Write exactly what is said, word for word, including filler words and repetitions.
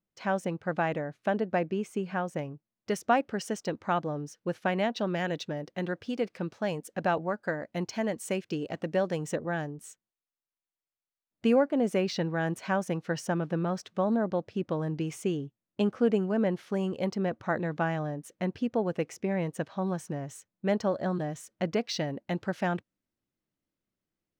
housing provider funded by B C Housing. Despite persistent problems with financial management and repeated complaints about worker and tenant safety at the buildings it runs. The organization runs housing for some of the most vulnerable people in B C, including women fleeing intimate partner violence and people with experience of homelessness, mental illness, addiction, and profound